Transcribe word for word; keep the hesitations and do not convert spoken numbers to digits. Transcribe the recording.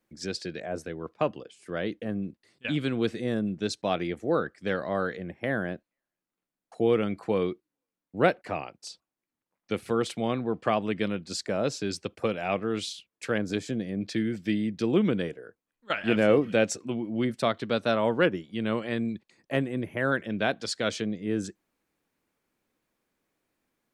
existed as they were published, right? And yeah. even within this body of work, there are inherent quote unquote retcons. The first one we're probably going to discuss is the Put Outers transition into the Deluminator. Right. You absolutely. know, that's we've talked about that already, you know, and and inherent in that discussion is